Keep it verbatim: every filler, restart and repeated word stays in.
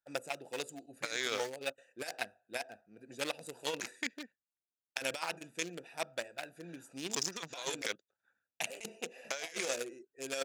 محمد سعد وخلاص وفي أيوه. الموضوع ده لأ لأ مش ده اللي حصل خالص أنا بعد الفيلم بحبة يعني بعد الفيلم بسنين خصوصا في عوكل أيوه